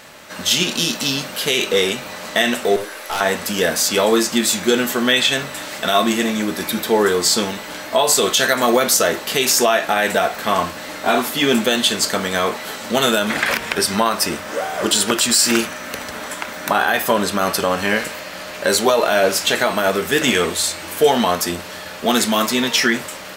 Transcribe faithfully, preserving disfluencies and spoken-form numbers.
G E E K A N O I D S. He always gives you good information, and I'll be hitting you with the tutorials soon. Also, check out my website, K Sly I dot com. I have a few inventions coming out. One of them is Monty, which is what you see my iPhone is mounted on here, as well as check out my other videos for Monty. One is Monty in a tree,